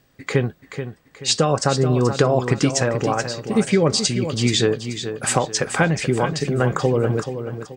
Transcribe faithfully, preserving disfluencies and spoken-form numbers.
can can start adding your darker detailed lines. If you wanted to, you could use a, a felt tip pen if you wanted, and then colour in with